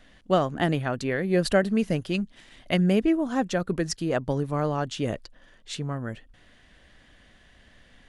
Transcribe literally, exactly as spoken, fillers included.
Well, anyhow, dear, you have started me thinking, and maybe we'll have Jockobinski at Bolivar Lodge yet, she murmured.